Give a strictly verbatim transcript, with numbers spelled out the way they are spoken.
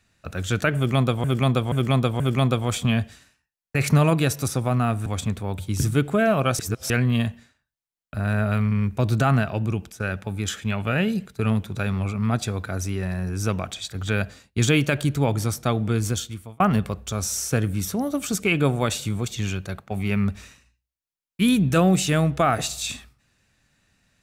A także tak wygląda, wygląda, wygląda, wygląda właśnie technologia stosowana w właśnie tłoki zwykłe oraz specjalnie um, poddane obróbce powierzchniowej, którą tutaj może, macie okazję zobaczyć. Także jeżeli taki tłok zostałby zeszlifowany podczas serwisu, no to wszystkie jego właściwości, że tak powiem, idą się paść.